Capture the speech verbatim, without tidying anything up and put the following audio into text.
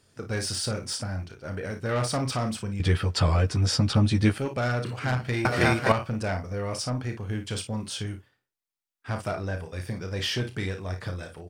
that there's a certain standard. I mean, there are some times when you do feel tired, and sometimes you do feel bad or happy, happy up and down. But there are some people who just want to have that level. They think that they should be at like a level,